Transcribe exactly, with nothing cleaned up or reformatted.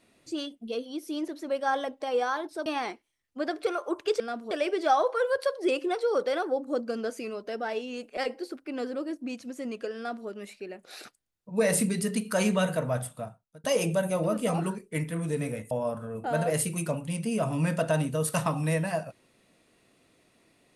सी यही सीन सबसे बेकार लगता है यार, सब हैं मतलब चलो उठ के चलना, चले भी जाओ पर वो सब देखना जो होता है ना वो बहुत गंदा सीन होता है भाई। एक तो सबकी नजरों के बीच में से निकलना बहुत मुश्किल है। वो ऐसी बेइज्जती कई बार करवा चुका। पता है एक बार क्या हुआ कि हम बताओ। लोग इंटरव्यू देने गए और मतलब हाँ। ऐसी कोई कंपनी थी, हमें पता नहीं था उसका, हमने ना